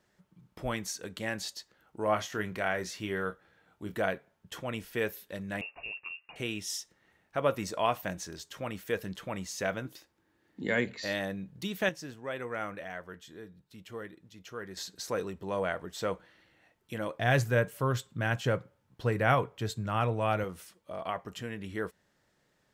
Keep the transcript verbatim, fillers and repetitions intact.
points against rostering guys here. We've got twenty-fifth and ninth pace. How about these offenses? twenty-fifth and twenty-seventh. Yikes. And defense is right around average. Uh, Detroit Detroit is slightly below average. So, you know, as that first matchup played out, just not a lot of uh, opportunity here